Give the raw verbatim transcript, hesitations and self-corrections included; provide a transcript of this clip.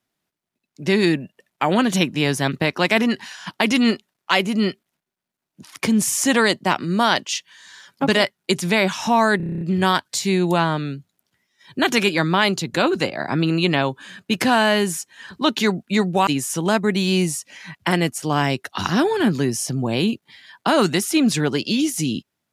dude, I want to take the Ozempic. Like I didn't, I didn't, I didn't consider it that much, okay. but it, it's very hard not to, um, not to get your mind to go there. I mean, you know, because look, you're, you're watching these celebrities and it's like, oh, I want to lose some weight. Oh, this seems really easy.